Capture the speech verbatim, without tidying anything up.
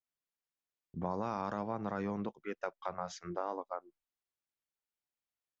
Бала Араван райондук бейтапканасында алган.